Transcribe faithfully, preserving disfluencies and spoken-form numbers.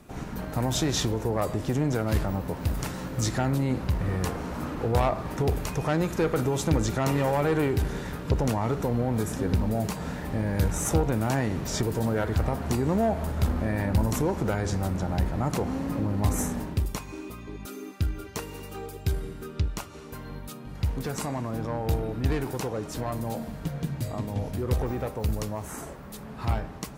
楽しい仕事ができるんじゃないかなと。時間に、えー、追わと都会に行くとやっぱりどうしても時間に追われることもあると思うんですけれども、えー、そうでない仕事のやり方っていうのも、えー、ものすごく大事なんじゃないかなと思います。お客様の笑顔を見れることが一番の、あの喜びだと思います。はい。